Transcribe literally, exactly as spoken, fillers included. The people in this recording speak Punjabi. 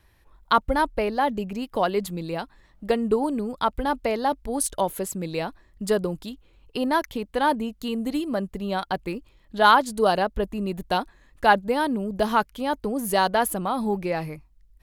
ਆਪਣਾ ਪਹਿਲਾ ਡਿਗਰੀ ਕਾਲਜ ਮਿਲਿਆ, ਗੰਡੋਹ ਨੂੰ ਆਪਣਾ ਪਹਿਲਾ ਪੋਸਟ ਆਫ਼ਿਸ ਮਿਲਿਆ, ਜਦੋਂਕਿ ਇਨ੍ਹਾਂ ਖੇਤਰਾਂ ਦੀ ਕੇਂਦਰੀ ਮੰਤਰੀਆਂ ਅਤੇ ਰਾਜ ਦੁਆਰਾ ਪ੍ਰਤੀਨਿਧਤਾ ਕਰਦਿਆਂ ਨੂੰ ਦਹਾਕਿਆਂ ਤੋਂ ਜ਼ਿਆਦਾ ਸਮਾਂ ਹੋ ਗਿਆ ਹੈ।